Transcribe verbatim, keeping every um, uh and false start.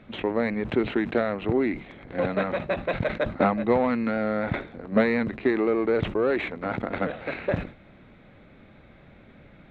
Pennsylvania two or three times a week, and uh, I'm going, uh, it may indicate a little desperation.